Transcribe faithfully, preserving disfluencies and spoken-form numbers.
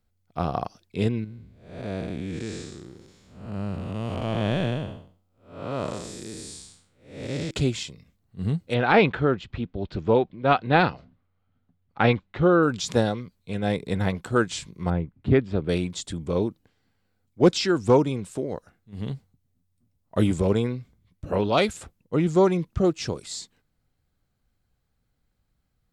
uh, in education. Mm-hmm. And I encourage people to vote not now. I encourage them, and I and I encourage my kids of age to vote. What's your voting for? Mm-hmm. Are you voting pro-life or are you voting pro-choice?